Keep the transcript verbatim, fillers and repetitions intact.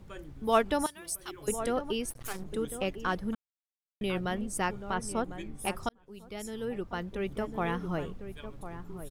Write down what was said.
বৰ্তমানৰ স্থাপত্য এই স্থানটোত এক আধুনিক নিৰ্মাণ যাক পাছত এখন উদ্যানলৈ ৰূপান্তৰিত কৰা হয়।